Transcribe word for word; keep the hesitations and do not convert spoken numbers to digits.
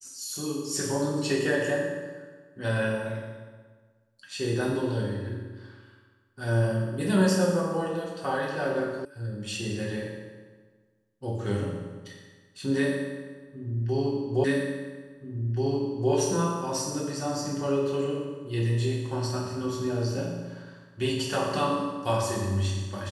Su sifonunu çekerken eee, şeyden dolayı öyle. Eee, bir de mesela ben bu aralar tarihle alakalı eee, bir şeyleri okuyorum. Şimdi bu bu bu Bosna aslında Bizans İmparatoru yedinci Konstantinos'un yazdığı bir kitaptan bahsedilmiş ilk başta.